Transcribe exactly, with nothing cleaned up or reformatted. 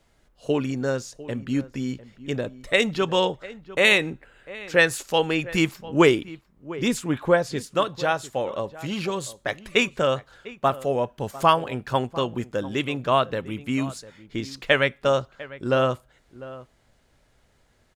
holiness and beauty in a tangible and transformative way. This request is not just for a visual spectator, but for a profound encounter with the living God that reveals His character, love,